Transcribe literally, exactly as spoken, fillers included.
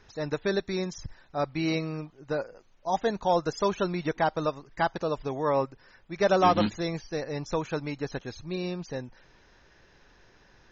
And the Philippines, uh, being the often called the social media capital of, capital of the world, we get a lot mm-hmm. of things in social media such as memes and